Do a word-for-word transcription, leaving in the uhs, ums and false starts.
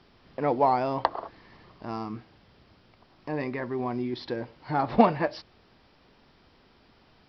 in a while. Um, I think everyone used to have one at